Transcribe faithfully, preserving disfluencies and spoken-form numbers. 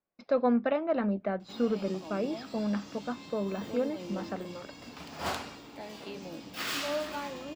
Esto comprende la mitad sur del país con unas pocas poblaciones más al norte.